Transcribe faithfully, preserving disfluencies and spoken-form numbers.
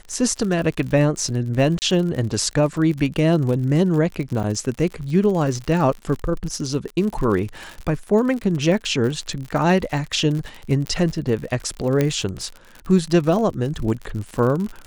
Systematic advance in invention and discovery began when men recognized that they could utilize doubt for purposes of inquiry by forming conjectures to guide action in tentative explorations, whose development would confirm,